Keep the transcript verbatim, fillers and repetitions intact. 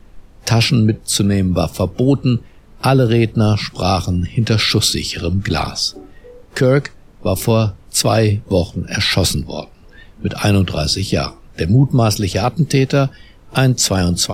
Taschen mitzunehmen war verboten, alle Redner sprachen hinter schusssicherem Glas. Kirk war vor zwei Wochen erschossen worden, mit einunddreißig Jahren. Der mutmaßliche Attentäter, ein zweiundzwanzigjähriger